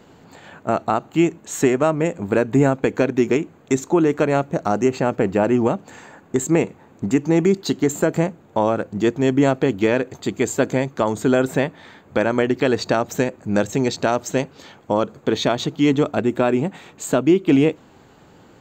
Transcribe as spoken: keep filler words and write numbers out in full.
आपकी सेवा में वृद्धि यहाँ पे कर दी गई। इसको लेकर यहाँ पे आदेश यहाँ पे जारी हुआ। इसमें जितने भी चिकित्सक हैं और जितने भी यहाँ पे गैर चिकित्सक हैं, काउंसलर्स हैं, पैरामेडिकल स्टाफ्स हैं, नर्सिंग स्टाफ्स हैं और प्रशासकीय जो अधिकारी हैं, सभी के लिए